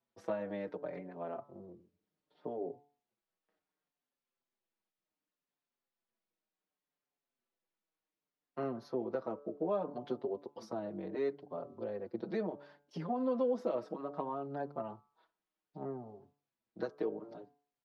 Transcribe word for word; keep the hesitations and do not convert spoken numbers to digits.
抑えめとかやりながら、うん、そう。うん、そう。だからここはもうちょっと抑えめでとかぐらいだけど、でも基本の動作はそんな変わらないかな。うん。だって同じ。